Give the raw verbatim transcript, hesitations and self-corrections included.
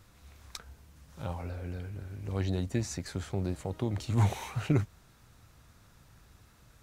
Alors l'originalité, c'est que ce sont des fantômes qui vont le